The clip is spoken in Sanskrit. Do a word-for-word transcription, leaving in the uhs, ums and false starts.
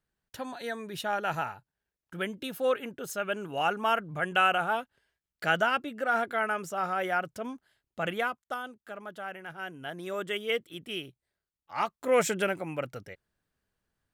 कथम् अयं विशालः ट्वेण्टिफोर् इण्टु सेवेन् वाल्मार्ट् भण्डारः कदापि ग्राहकाणां साहाय्यार्थं पर्याप्तान् कर्मचारिणः न नियोजयेत् इति आक्रोशजनकं वर्तते।